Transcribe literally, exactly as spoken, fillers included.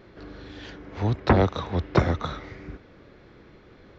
вот так вот так